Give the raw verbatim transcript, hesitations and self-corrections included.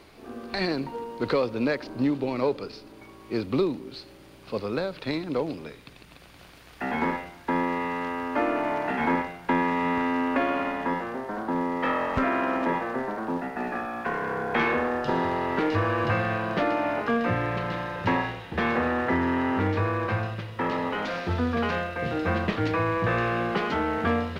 And because the next newborn opus is blues for the left hand only.